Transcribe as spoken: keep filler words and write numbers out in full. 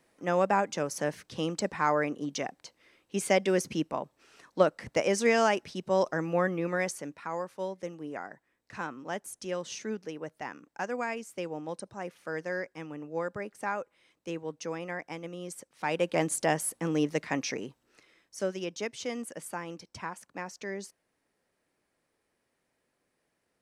know about Joseph came to power in Egypt, he said to his people, "Look, the Israelite people are more numerous and powerful than we are. Come, let's deal shrewdly with them. Otherwise, they will multiply further, and when war breaks out, they will join our enemies, fight against us, and leave the country." So the Egyptians assigned taskmasters